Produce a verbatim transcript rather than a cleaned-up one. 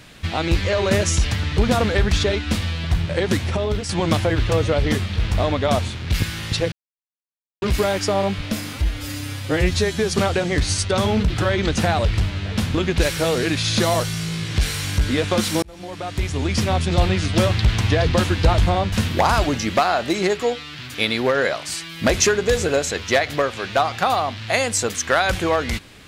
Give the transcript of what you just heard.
I mean, L S, we got them every shape, every color. This is one of my favorite colors right here. Oh my gosh. Check roof racks on them. Ready to check this one out down here. Stone gray metallic. Look at that color, it is sharp. Yeah, folks, you want to know more about these, the leasing options on these as well, jack burford dot com. Why would you buy a vehicle anywhere else? Make sure to visit us at jack burford dot com and subscribe to our YouTube.